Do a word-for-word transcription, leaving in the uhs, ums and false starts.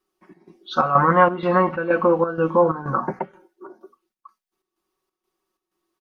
Salamone abizena Italiako hegoaldeko omen da.